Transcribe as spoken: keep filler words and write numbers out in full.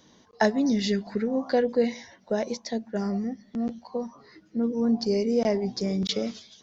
Abinyujije ku rubuga rwe rwa Instagram nk'uko n'ubundi yari yabigenje